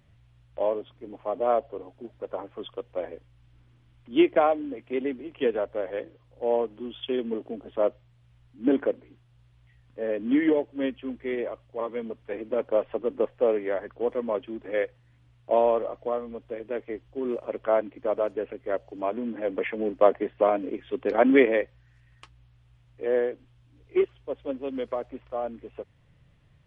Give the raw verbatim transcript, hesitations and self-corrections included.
और उसके मफादात और हुकूक का तहफ़्फ़ुज़ करता है। ये काम अकेले भी किया जाता है और दूसरे मुल्कों के साथ मिलकर भी। न्यूयॉर्क में चूंकि अक़वाम मुत्तहिदा का सदर दफ्तर या हेडक्वार्टर मौजूद है और अक़वाम मुत्तहिदा के कुल अरकान की तादाद जैसा कि आपको मालूम है बशमूल पाकिस्तान एक सौ तिरानवे है। इस पस मंज़र में पाकिस्तान के सब